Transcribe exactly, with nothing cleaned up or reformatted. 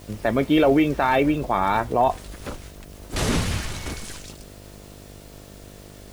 แต่เมื่อกี้เราวิ่งซ้ายวิ่งขวาเลาะ